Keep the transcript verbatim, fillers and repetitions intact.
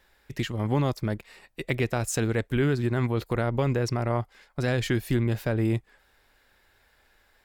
Itt is van vonat, meg eget átszelő repülő, ez ugye nem volt korábban, de ez már a, az első filmje felé